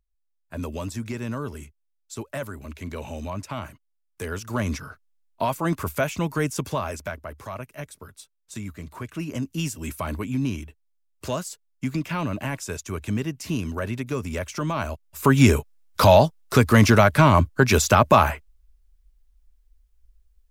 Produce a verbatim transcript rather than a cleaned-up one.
And the ones who get in early so everyone can go home on time. There's Grainger, offering professional-grade supplies backed by product experts so you can quickly and easily find what you need. Plus, you can count on access to a committed team ready to go the extra mile for you. Call, click Grainger dot com, or just stop by.